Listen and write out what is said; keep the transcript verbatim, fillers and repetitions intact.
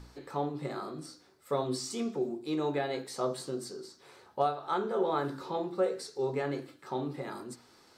compounds from simple inorganic substances. I've underlined complex organic compounds